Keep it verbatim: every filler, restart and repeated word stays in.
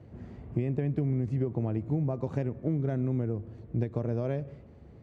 Evidentemente un municipio como Alicún va a acoger un gran número de corredores